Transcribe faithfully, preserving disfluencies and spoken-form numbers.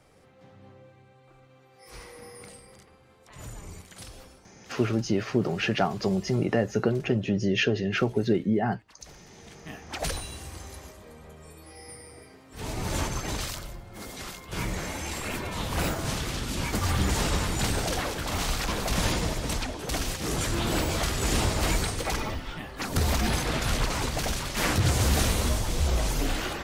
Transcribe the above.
副书记、副董事长、总经理戴自根证据及涉嫌受贿罪一案。